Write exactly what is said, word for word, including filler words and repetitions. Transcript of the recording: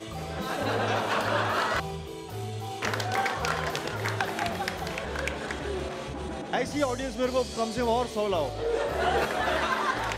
ऐसी ऑडियंस मेरे को कम से कम और सौ लाओ।